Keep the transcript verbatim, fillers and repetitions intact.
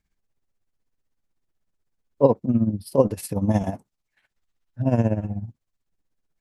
そう、うん、そうですよね。ええ、